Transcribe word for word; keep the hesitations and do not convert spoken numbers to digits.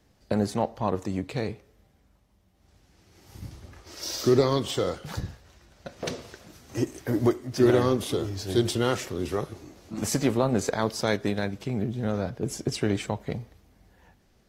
and is not part of the U K? Good answer. Good answer. It's international, he's right. The City of London is outside the United Kingdom. Do you know that? It's, it's really shocking.